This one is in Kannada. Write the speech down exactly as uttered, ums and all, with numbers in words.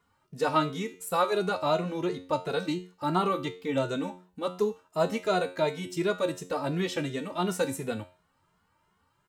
ಜಹಾಂಗೀರ್ ಸಾವಿರದ ಆರುನೂರ ಇಪ್ಪತ್ತರಲ್ಲಿ ಅನಾರೋಗ್ಯಕ್ಕೀಡಾದನು ಮತ್ತು ಅಧಿಕಾರಕ್ಕಾಗಿ ಚಿರಪರಿಚಿತ ಅನ್ವೇಷಣೆಯನ್ನು ಅನುಸರಿಸಿದನು.